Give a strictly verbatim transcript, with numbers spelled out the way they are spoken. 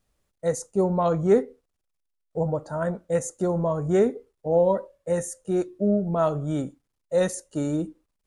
Est-ce que vous mariez? One more time. Est-ce que vous mariez? Or est-ce que vous mariez? Est-ce que